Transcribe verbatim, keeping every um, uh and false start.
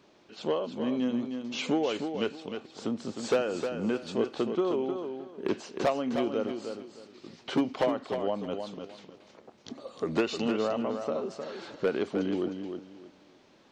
mitzvah, meaning shvuah mitzvah. Since it says mitzvah to do, it's telling you that it's two parts of one mitzvah. Additionally, the Rambam says that if we would